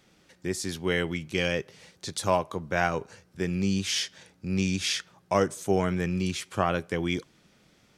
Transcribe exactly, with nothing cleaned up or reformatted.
This is where we get to talk about the niche, niche art form, the niche product that we